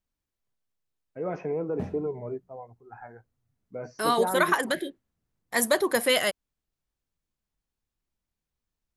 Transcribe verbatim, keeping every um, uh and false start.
ايوه عشان يقدر يشيل المريض طبعا وكل حاجه. بس اه، في عندي وبصراحة اثبتوا اثبتوا كفاءة.